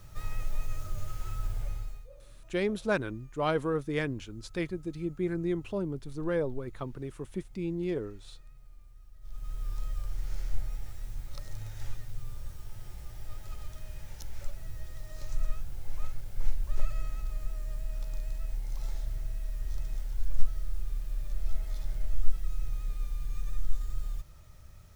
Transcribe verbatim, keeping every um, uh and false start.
James Lennon, driver of the engine, stated that he had been in the employment of the railway company for fifteen years.